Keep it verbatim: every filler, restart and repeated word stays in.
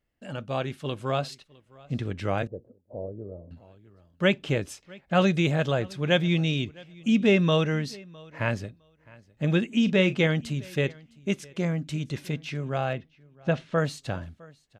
and a body full of rust into a drive that's all your own. Brake kits, L E D headlights, whatever you need, eBay Motors has it. And with eBay Guaranteed Fit, it's guaranteed to fit your ride the first time.